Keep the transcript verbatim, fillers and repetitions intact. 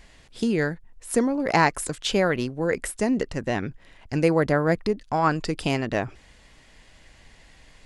Here, similar acts of charity were extended to them, and they were directed on to Canada.